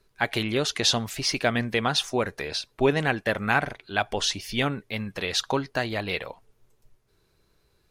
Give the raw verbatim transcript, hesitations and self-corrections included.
Aquellos que son físicamente más fuertes pueden alternar la posición entre escolta y alero.